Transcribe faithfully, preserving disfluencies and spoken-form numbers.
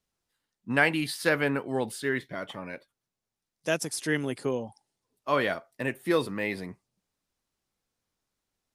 ninety-seven World Series patch on it. That's extremely cool. Oh, yeah. And it feels amazing.